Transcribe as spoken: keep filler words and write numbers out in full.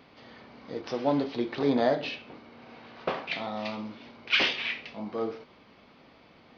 It's a wonderfully clean edge um, on both